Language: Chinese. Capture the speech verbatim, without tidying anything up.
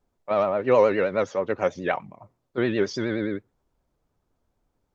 呃幼儿园那时候就开始养嘛，所以也是